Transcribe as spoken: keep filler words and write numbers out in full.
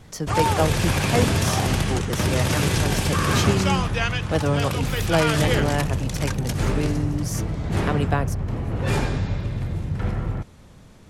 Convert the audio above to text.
to Big Bulky Coats bought this year. How many times take the tune? Whether or not you've flown anywhere? Have you taken a cruise? How many bags